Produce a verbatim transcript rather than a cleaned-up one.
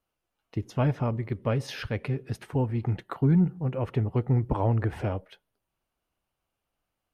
Die zweifarbige Beißschrecke ist vorwiegend grün und auf dem Rücken braun gefärbt.